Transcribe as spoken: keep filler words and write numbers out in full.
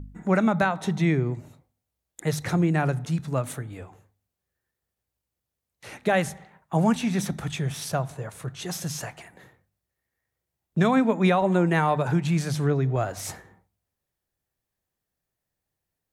what I'm about to do is coming out of deep love for you. Guys, I want you just to put yourself there for just a second. Knowing what we all know now about who Jesus really was.